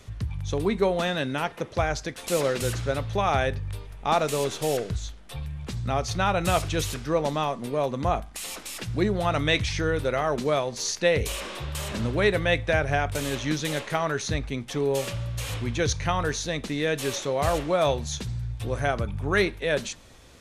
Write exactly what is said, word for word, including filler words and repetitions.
So we go in and knock the plastic filler that's been applied out of those holes. Now it's not enough just to drill them out and weld them up. We want to make sure that our welds stay. And the way to make that happen is using a countersinking tool. We just countersink the edges so our welds will have a great edge